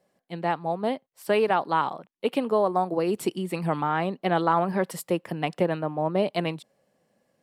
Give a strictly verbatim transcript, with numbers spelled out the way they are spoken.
in that moment, say it out loud. It can go a long way to easing her mind and allowing her to stay connected in the moment and enjoy